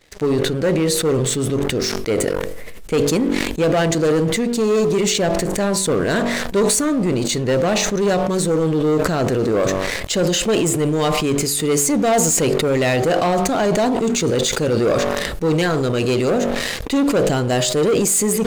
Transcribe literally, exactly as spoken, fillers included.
boyutunda bir sorumsuzluktur, dedi. Tekin, yabancıların Türkiye'ye giriş yaptıktan sonra doksan gün içinde başvuru yapma zorunluluğu kaldırılıyor. Çalışma izni muafiyeti süresi bazı sektörlerde altı aydan üç yıla çıkarılıyor. Bu ne anlama geliyor? Türk vatandaşları işsizlik